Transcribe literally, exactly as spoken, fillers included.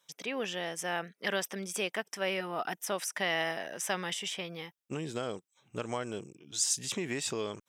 Три уже за ростом детей. Как твое отцовское самоощущение? Ну, не знаю, нормально. С детьми весело.